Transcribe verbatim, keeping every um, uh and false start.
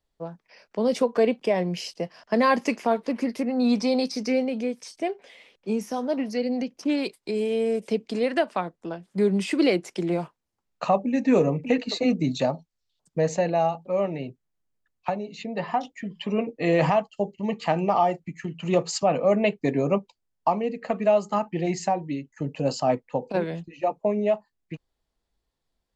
Bana çok garip gelmişti. Hani artık farklı kültürün yiyeceğini içeceğini geçtim. İnsanlar üzerindeki, eee, tepkileri de farklı. Görünüşü bile etkiliyor. Kabul ediyorum. Peki şey diyeceğim. Mesela örneğin hani şimdi her kültürün, e, her toplumun kendine ait bir kültür yapısı var. Örnek veriyorum. Amerika biraz daha bireysel bir kültüre sahip toplum. Tabii. İşte Japonya